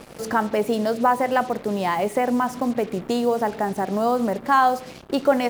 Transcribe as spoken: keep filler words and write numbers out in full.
Los campesinos va a ser la oportunidad de ser más competitivos, alcanzar nuevos mercados y con eso